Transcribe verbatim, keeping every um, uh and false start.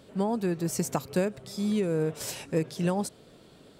de, de ces startups qui, euh, qui lancent